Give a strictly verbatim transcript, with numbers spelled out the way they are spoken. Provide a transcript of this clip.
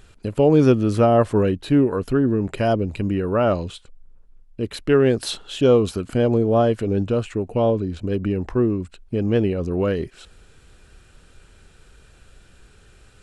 If only the desire for a two- or three-room cabin can be aroused, experience shows that family life and industrial qualities may be improved in many other ways.